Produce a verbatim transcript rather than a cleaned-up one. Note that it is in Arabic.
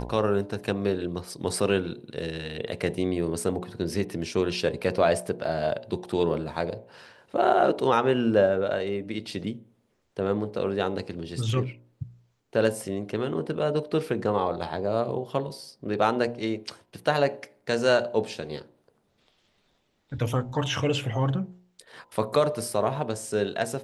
تقرر ان انت تكمل المس- المسار ال- آه، الاكاديمي، ومثلا ممكن تكون زهقت من شغل الشركات وعايز تبقى دكتور ولا حاجه، فتقوم عامل آه، بقى ايه بي اتش دي. تمام، وانت اوريدي عندك بالظبط. الماجستير ثلاث سنين كمان وتبقى دكتور في الجامعه ولا حاجه، وخلاص بيبقى عندك ايه، بتفتح لك كذا اوبشن يعني. انت فكرتش خالص في الحوار ده؟ فكرت الصراحه، بس للاسف